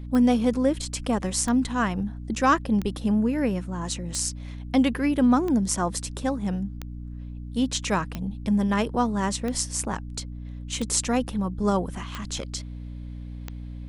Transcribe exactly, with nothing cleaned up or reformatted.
When they had lived together some time, the Draken became weary of Lazarus and agreed among themselves to kill him. Each Draken, in the night while Lazarus slept, should strike him a blow with a hatchet.